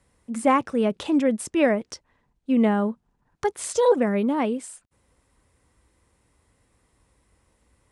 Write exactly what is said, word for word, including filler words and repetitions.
Exactly a kindred spirit, you know, but still very nice.